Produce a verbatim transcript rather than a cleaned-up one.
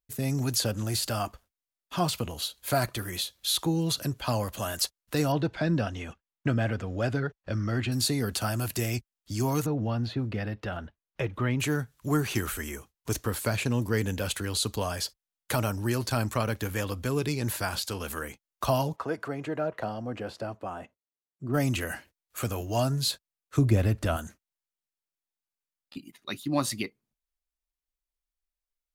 everything would suddenly stop. Hospitals, factories, schools, and power plants, they all depend on you. No matter the weather, emergency, or time of day, you're the ones who get it done. At Grainger, we're here for you with professional-grade industrial supplies. Count on real-time product availability and fast delivery. Call, click Grainger dot com, or just stop by. Grainger, for the ones who get it done. Like, he wants to get